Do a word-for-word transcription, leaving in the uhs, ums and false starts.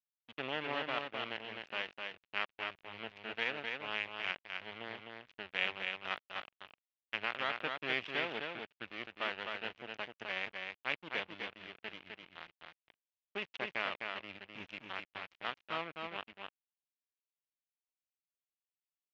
You can learn more about Luna Insights at Luna Surveillance Line at luna surveillance dot com. And that wraps up today's show, which was produced by Residential Tech Today, I P W, City Easy Podcast. Please check out city easy podcast dot com if you want